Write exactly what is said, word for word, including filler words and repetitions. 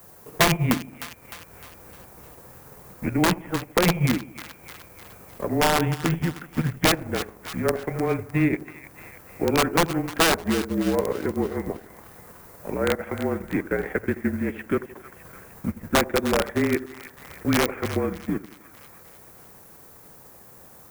طيب، من وجه الطيب. الله يطيبك بالجنة، يرحم والديك. والله العذر ممتاز يا ابو يا ابو عمر، الله يرحم والديك. انا حبيت اني اشكرك وجزاك الله خير ويرحم والديك.